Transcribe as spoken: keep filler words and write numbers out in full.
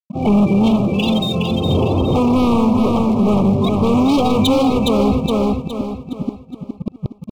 Allah Allah Allah